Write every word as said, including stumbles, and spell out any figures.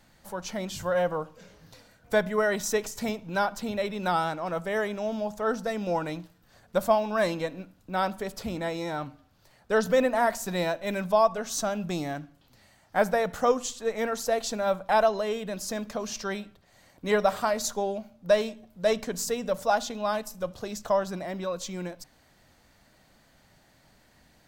for Changed Forever. February sixteenth, nineteen eighty-nine, on a very normal Thursday morning, the phone rang at nine fifteen a.m. There's been an accident and involved their son Ben. As they approached the intersection of Adelaide and Simcoe Street near the high school, they, they could see the flashing lights of the police cars and ambulance units.